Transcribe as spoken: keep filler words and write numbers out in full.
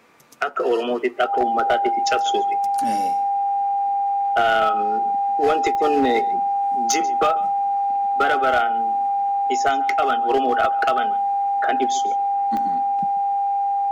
akka Oromootitti akka uummataatti cabsuufi. Wanti kun jibba bara baraan isaan qaban Oromoodhaaf qaban kan ibsu.